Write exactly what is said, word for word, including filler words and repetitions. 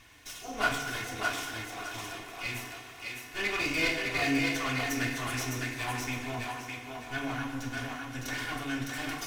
Almost related, related to is anybody here, again, trying not to make time for something that was being born, no one happened to know the Haviland